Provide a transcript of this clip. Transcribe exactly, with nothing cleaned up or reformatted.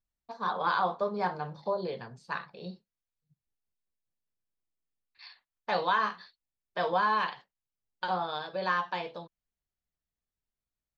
ถามว่าเอาต้มยำน้ำข้นหรือน้ำใสแต่ว่าแต่ว่าเออเวลาไปตรง